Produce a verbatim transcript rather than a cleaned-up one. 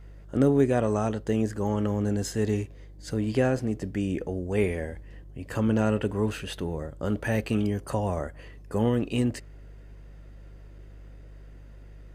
I know we got a lot of things going on in the city, so you guys need to be aware when you're coming out of the grocery store, unpacking your car, going into